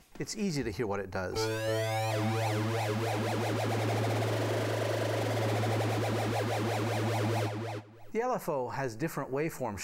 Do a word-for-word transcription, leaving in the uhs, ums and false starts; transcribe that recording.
It's easy to hear what it does. The L F O has different waveform